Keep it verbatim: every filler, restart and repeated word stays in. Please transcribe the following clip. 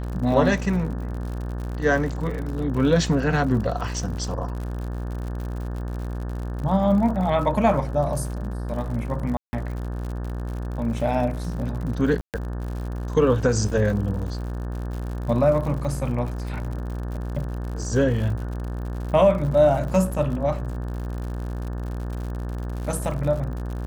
اه. ولكن يعني كو- الجلاش من غيرها بيبقى احسن بصراحة. ما ممكن انا باكلها لوحدها اصلا الصراحه، مش باكل معاها حاجه، او مش عارف الصراحه. بتقول ايه؟ كل لوحدها ازاي يعني لما بوظ؟ والله باكل الكاستر لوحده. ازاي يعني؟ هو بيبقى كاستر لوحده، كاستر بلبن.